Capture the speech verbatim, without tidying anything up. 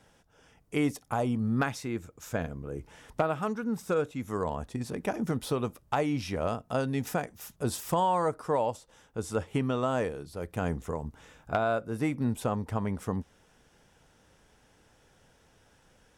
is a massive family. About one hundred thirty varieties. They came from sort of Asia, and in fact as far across as the Himalayas they came from. Uh, there's even some coming from